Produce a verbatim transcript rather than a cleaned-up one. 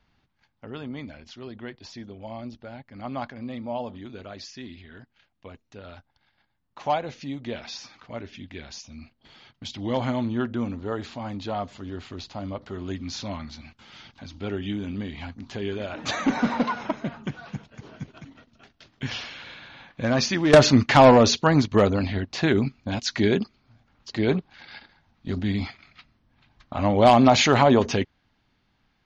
I really mean that. It's really great to see the wands back. And I'm not going to name all of you that I see here, but uh, quite a few guests, quite a few guests. And Mister Wilhelm, you're doing a very fine job for your first time up here leading songs. And that's better you than me, I can tell you that. And I see we have some Colorado Springs brethren here too. That's good. That's good. You'll be, I don't know, well, I'm not sure how you'll take